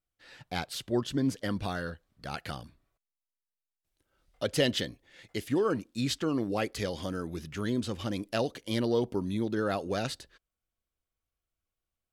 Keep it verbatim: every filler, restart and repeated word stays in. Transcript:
at sportsmans empire dot com. Attention! If you're an eastern whitetail hunter with dreams of hunting elk, antelope, or mule deer out west,